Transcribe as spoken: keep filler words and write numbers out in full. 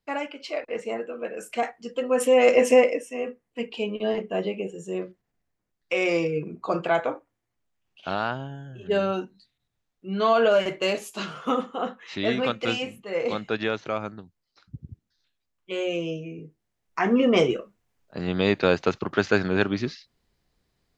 Caray, qué chévere, ¿cierto? Pero es que yo tengo ese, ese, ese pequeño detalle que es ese eh, contrato y Ah, yo no lo detesto. Es sí, muy ¿cuánto, triste. cuánto llevas trabajando? Eh, Año y medio. Año y medio, ¿y todavía estás por prestación de servicios?